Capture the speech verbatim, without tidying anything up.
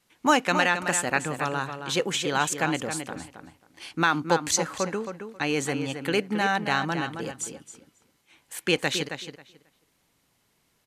Moje kamarádka se radovala, že už ji láska nedostane. Mám po přechodu a je ze mě klidná dáma nad věcí. V pětašedesátých